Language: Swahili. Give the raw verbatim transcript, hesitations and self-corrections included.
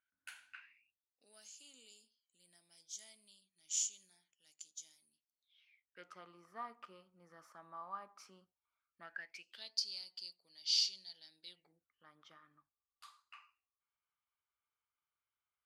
Ua hili lina majani na shina la kijani. Petali zake ni za samawati na katikati yake kuna shina la mbegu la njano.